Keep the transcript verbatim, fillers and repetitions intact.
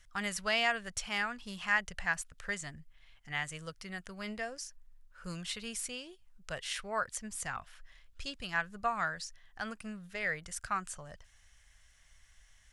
On his way out of the town he had to pass the prison, and as he looked in at the windows, whom should he see but Schwartz himself, peeping out of the bars and looking very disconsolate.